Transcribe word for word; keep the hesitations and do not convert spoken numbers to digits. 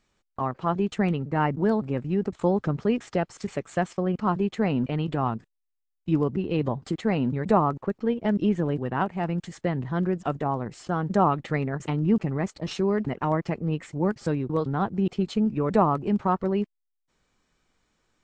Our potty training guide will give you the full complete steps to successfully potty train any dog. You will be able to train your dog quickly and easily without having to spend hundreds of dollars on dog trainers, and you can rest assured that our techniques work, so you will not be teaching your dog improperly.